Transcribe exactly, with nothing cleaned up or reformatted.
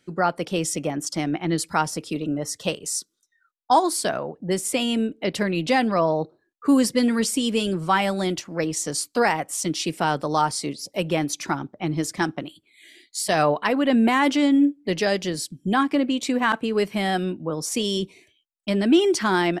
who brought the case against him and is prosecuting this case. Also, the same attorney general who has been receiving violent racist threats since she filed the lawsuits against Trump and his company. So I would imagine the judge is not going to be too happy with him. We'll see. In the meantime,